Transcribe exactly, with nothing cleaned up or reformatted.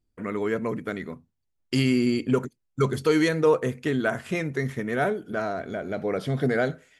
el gobierno británico. Y lo que, lo que estoy viendo es que la gente en general, la, la, la población general,